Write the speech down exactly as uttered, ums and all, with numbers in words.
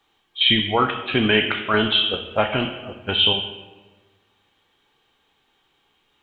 She worked to make French the second official